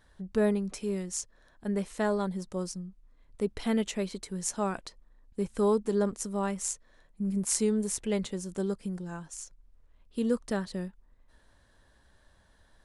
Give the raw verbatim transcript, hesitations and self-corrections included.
burning tears, and they fell on his bosom. They penetrated to his heart. They thawed the lumps of ice and consumed the splinters of the looking-glass. He looked at her.